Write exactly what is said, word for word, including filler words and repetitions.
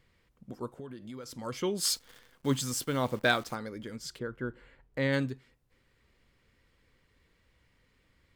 recorded U S Marshals, which is a spin-off about Tommy Lee Jones' character. And